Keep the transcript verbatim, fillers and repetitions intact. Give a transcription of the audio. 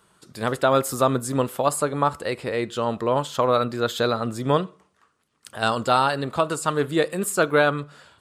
Den habe ich damals zusammen mit Simon Forster gemacht, aka Jean Blanc. Shoutout an dieser Stelle an Simon. Äh, und da in dem Contest haben wir via Instagram